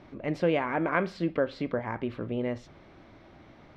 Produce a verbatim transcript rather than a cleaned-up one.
And so, yeah, I'm, I'm super, super happy for Venus.